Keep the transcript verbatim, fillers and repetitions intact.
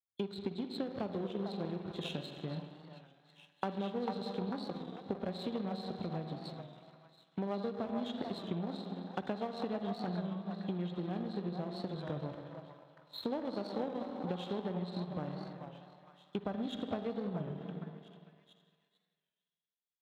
Экспедиция продолжила свое путешествие. Одного из эскимосов попросили нас сопроводить. Молодой парнишка-эскимос оказался рядом со мной, и между нами завязался разговор. Слово за слово дошло до местных баек. И парнишка поведал мне: